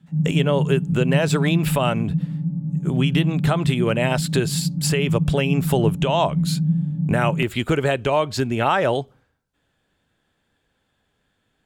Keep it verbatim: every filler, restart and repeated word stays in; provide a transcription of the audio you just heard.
You know, the Nazarene Fund, we didn't come to you and ask to save a plane full of dogs. Now, if you could have had dogs in the aisle,